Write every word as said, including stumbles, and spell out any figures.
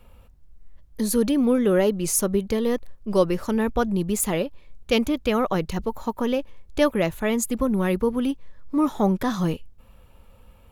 যদি মোৰ ল'ৰাই বিশ্ববিদ্যালয়ত গৱেষণাৰ পদ নিবিচাৰে তেন্তে তেওঁৰ অধ্যাপকসকলে তেওঁক ৰেফাৰেন্স দিব নোৱাৰিব বুলি মোৰ শংকা হয়।